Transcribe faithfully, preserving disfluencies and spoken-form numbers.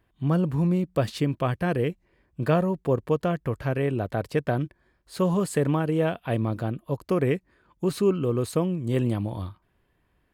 ᱢᱟᱞᱵᱷᱩᱢᱤ ᱯᱟᱹᱪᱷᱤᱢ ᱯᱟᱦᱴᱟ ᱨᱮ ᱜᱟᱨᱳ ᱯᱚᱨᱯᱚᱛᱟ ᱴᱚᱴᱷᱟ ᱨᱮ ᱞᱟᱛᱟᱨ ᱪᱮᱛᱟᱱ ᱥᱚᱦᱚ ᱥᱮᱨᱢᱟ ᱨᱮᱭᱟᱜ ᱟᱭᱢᱟᱜᱟᱱ ᱚᱠᱛᱚ ᱨᱮ ᱩᱥᱩᱞ ᱞᱚᱞᱚᱥᱚᱝ ᱧᱮᱞ ᱧᱟᱢᱚᱜᱼᱟ ᱾